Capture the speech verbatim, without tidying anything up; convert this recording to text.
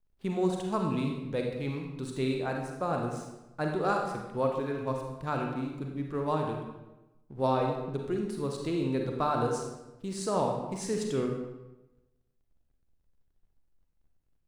He most humbly begged him to stay at his palace and to accept what little hospitality could be provided. While the prince was staying at the palace, he saw his sister